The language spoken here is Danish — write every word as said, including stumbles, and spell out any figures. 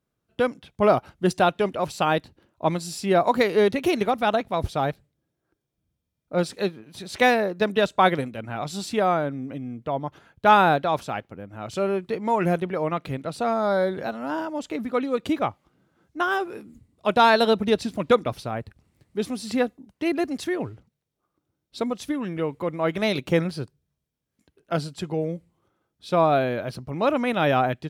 dømt, prøv at, hvis der er dømt offside, og man så siger, okay, øh, det kan egentlig godt være, der ikke var offside. Og skal dem der sparket ind, den her. Og så siger en, en dommer, der er, der er offside på den her. Så det mål her, det bliver underkendt. Og så er der, måske vi går lige ud og kigger. Nej, og der er allerede på det her tidspunkt dømt offside. Hvis man så siger, det er lidt en tvivl, så må tvivlen jo gå den originale kendelse altså til gode. Så øh, altså på en måde, der mener jeg, at det